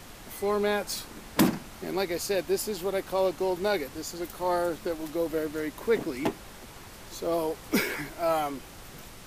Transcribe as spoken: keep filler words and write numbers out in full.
floor mats. And like I said, this is what I call a gold nugget. This is a car that will go very, very quickly. So um,